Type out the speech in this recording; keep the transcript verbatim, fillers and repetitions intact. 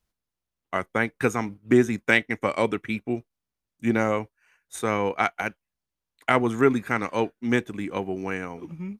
or think because I'm busy thinking for other people, you know. So I I, I was really kind of o- mentally overwhelmed. Mhm.